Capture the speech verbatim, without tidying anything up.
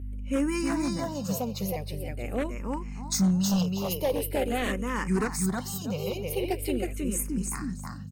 해외여행은 구상추상 중인데요. 중미, 코스타리카나 유럽, 유럽 스페인을 생각 중에 있습니다.